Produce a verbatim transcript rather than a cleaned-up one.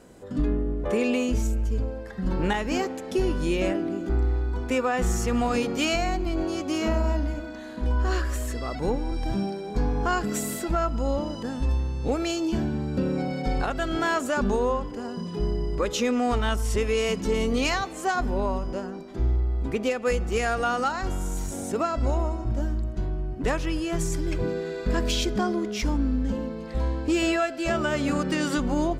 Ты листик на ветке ели, ты восьмой день недели. Ах, свобода, ах, свобода, у меня одна забота. Почему на свете нет завода, где бы делалась свобода? Даже если, как считал ученый, ее делают из букв